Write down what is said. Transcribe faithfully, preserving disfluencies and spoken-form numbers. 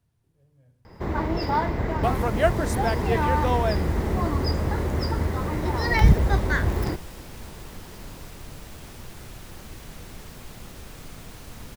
But from your perspective, you're going...